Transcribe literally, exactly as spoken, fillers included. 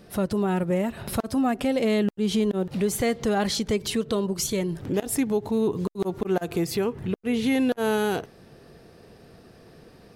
Fatouma Harbert. Fatouma, quelle est l'origine de cette architecture tombouctienne? Merci beaucoup, Gogo, pour la question. L'origine... Euh...